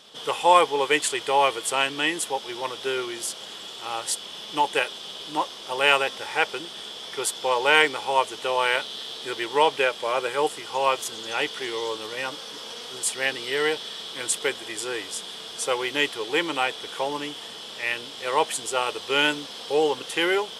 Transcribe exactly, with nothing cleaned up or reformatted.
The hive will eventually die of its own means. What we want to do is uh, not that, not allow that to happen, because by allowing the hive to die out, it'll be robbed out by other healthy hives in the apiary or in the, round, in the surrounding area and spread the disease. So we need to eliminate the colony, and our options are to burn all the material